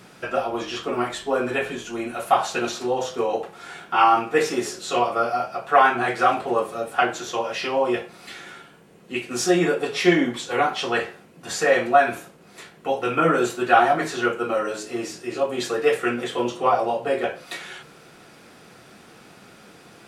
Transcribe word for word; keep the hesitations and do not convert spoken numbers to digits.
That I was just going to explain the difference between a fast and a slow scope, and this is sort of a, a prime example of, of how to sort of show you. You can see that the tubes are actually the same length, but the mirrors, the diameters of the mirrors is, is obviously different. This one's quite a lot bigger.